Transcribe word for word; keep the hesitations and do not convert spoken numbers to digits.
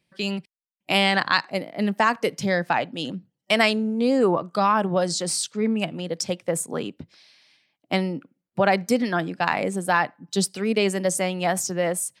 And, I, and in fact, it terrified me. And I knew God was just screaming at me to take this leap. And what I didn't know, you guys, is that just three days into saying yes to this,